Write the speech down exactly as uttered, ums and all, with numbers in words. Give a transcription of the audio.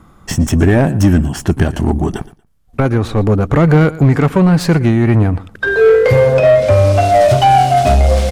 сентября девяносто пятого года. Радио «Свобода», Прага. У микрофона Сергей Юринян.